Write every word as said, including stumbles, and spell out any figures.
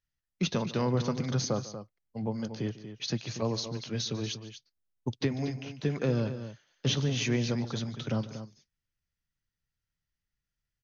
Isto é um tema bastante engraçado, não vou mentir. Isto aqui fala-se muito bem sobre isto. Porque tem muito. Tem, uh, as religiões é uma coisa muito grande.